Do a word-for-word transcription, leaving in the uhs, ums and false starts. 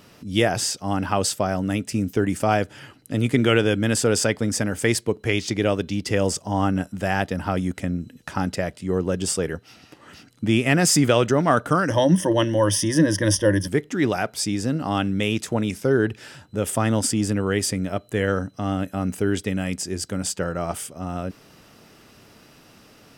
yes on House File nineteen thirty-five. And you can go to the Minnesota Cycling Center Facebook page to get all the details on that and how you can contact your legislator. The N S C Velodrome, our current home for one more season, is going to start its victory lap season on May twenty-third. The final season of racing up there uh, on Thursday nights is going to start off. Uh,